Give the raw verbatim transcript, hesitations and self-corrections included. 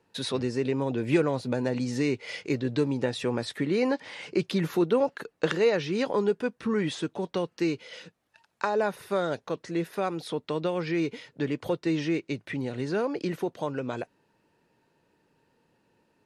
Ce sont des éléments de violence banalisée et de domination masculine et qu'il faut donc réagir. On ne peut plus se contenter à la fin, quand les femmes sont en danger, de les protéger et de punir les hommes. Il faut prendre le mal